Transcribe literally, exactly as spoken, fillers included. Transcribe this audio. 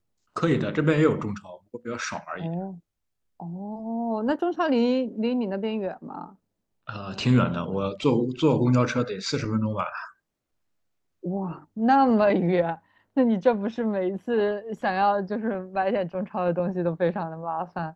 可以的，这边也有中超，不过比较少而已。哦哦，那中超离离你那边远吗？呃，挺远的，我坐坐公交车得四十分钟吧。哇，那么远，那你这不是每一次想要就是买点中超的东西都非常的麻烦？